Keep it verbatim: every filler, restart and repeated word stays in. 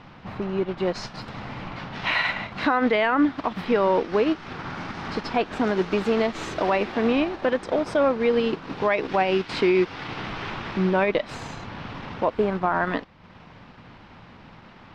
for you to just calm down off your week, to take some of the busyness away from you, but it's also a really great way to notice what the environment